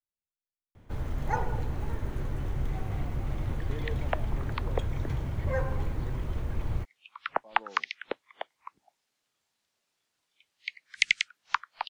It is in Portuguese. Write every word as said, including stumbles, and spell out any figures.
Falou.